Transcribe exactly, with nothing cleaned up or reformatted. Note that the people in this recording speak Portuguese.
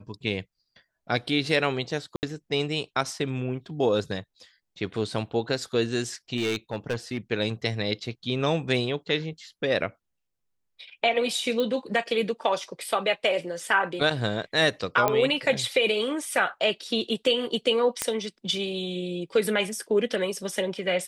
porque aqui geralmente as coisas tendem a ser muito boas, né? Tipo, são poucas coisas que compra-se pela internet aqui e não vem o que a gente espera. É no estilo do daquele do Costco que sobe a perna, sabe? Aham, é A totalmente, única é. diferença é que e tem e tem a opção de de coisa mais escuro também, se você não quiser